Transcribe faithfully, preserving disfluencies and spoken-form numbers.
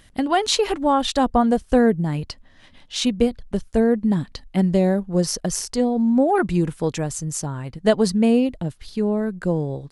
And when she had washed up on the third night, she bit the third nut, and there was a still more beautiful dress inside that was made of pure gold.